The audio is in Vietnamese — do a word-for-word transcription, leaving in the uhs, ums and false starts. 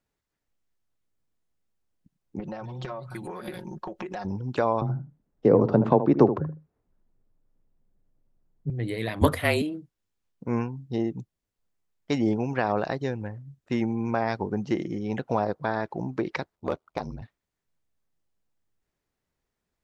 Việt Nam không cho, bộ điện cục điện ảnh không cho, kiểu thuần phong mỹ tục. Mà vậy là mất hay. Ừ, thì cái gì cũng rào lã hết mà. Phim ma của bên chị nước ngoài qua cũng bị cắt bớt cảnh mà.